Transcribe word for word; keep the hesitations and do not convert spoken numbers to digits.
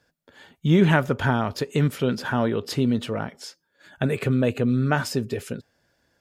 You have the power to influence how your team interacts, and it can make a massive difference.